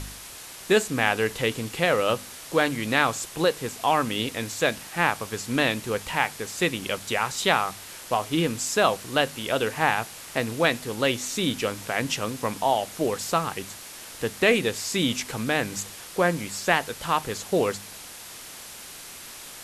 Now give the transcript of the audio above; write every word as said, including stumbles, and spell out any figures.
This matter taken care of, Guan Yu now split his army and sent half of his men to attack the city of Jiaxia, while he himself led the other half and went to lay siege on Fancheng from all four sides. The day the siege commenced, Guan Yu sat atop his horse